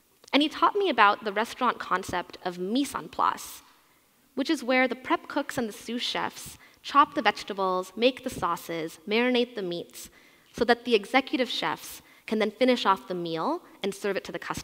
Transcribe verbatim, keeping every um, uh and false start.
And he taught me about the restaurant concept of mise en place, which is where the prep cooks and the sous chefs chop the vegetables, make the sauces, marinate the meats, so that the executive chefs can then finish off the meal and serve it to the customer.